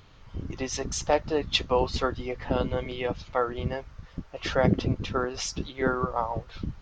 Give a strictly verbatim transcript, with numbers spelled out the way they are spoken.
It is expected to bolster the economy of Marina, attracting tourists year-round.